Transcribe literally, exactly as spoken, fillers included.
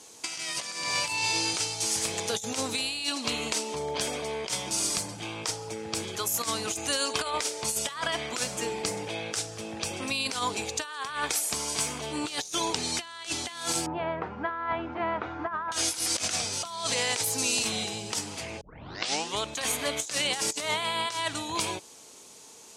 Ktoś mówił mi, to są już tylko stare płyty, minął ich czas. Nie szukaj tam, nie znajdziesz nas. Powiedz mi, nowoczesny przyjacielu,